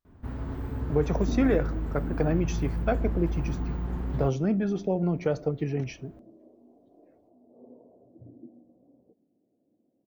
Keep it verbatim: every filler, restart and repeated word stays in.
В этих усилиях, как экономических, так и политических, должны, безусловно, участвовать и женщины.